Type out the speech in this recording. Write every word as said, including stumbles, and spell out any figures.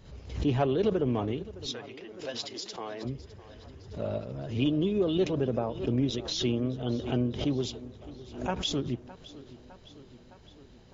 He had a little bit of money, so he could invest his time. Uh, he knew a little bit about the music scene, and, and he was absolutely